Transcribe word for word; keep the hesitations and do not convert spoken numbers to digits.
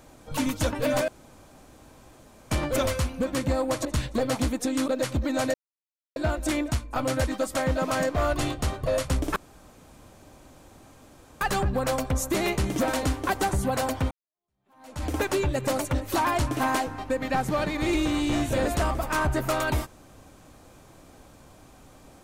Baby girl, watch it. Let me give it to you and they keep me on the lantern. I'm ready to spend all my money. Hey. I don't wanna stay dry. I just wanna. Baby, let us fly high. Baby, that's what it is. It's not for art and fun.